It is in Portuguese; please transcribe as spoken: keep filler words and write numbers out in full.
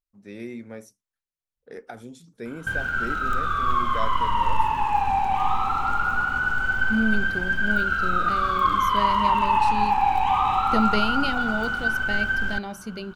Dei, mas é, a gente tem esse apego, né, com o lugar que é nosso. Muito, muito. É, isso é realmente também é um outro aspecto da nossa identidade.